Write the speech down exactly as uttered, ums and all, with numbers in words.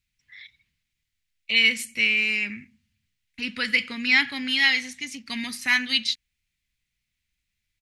Este, y pues de comida a comida, a veces que si como sándwich